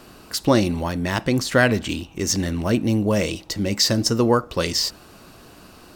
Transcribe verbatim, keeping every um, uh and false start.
explain why mapping strategy is an enlightening way to make sense of the workplace,